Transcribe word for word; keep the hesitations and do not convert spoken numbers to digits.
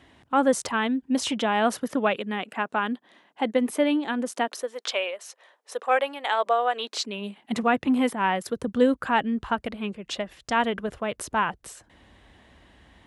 All this time, Mister Giles, with the white nightcap on, had been sitting on the steps of the chaise, supporting an elbow on each knee, and wiping his eyes with a blue cotton pocket handkerchief dotted with white spots.